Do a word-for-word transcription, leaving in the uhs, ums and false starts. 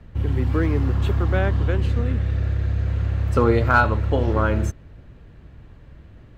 Gonna be bringing the chipper back eventually. So we have a pull line